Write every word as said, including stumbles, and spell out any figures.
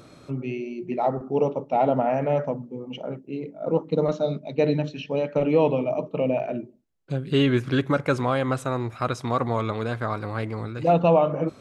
بي- بيلعبوا كوره، طب تعالى معانا، طب مش عارف ايه، اروح كده مثلا اجري نفسي شويه كرياضه، لا اكتر ولا اقل. طب ايه بت- ليك مركز معين مثلا، حارس مرمى ولا مدافع ولا مهاجم ولا لا ايه؟ طبعا بحب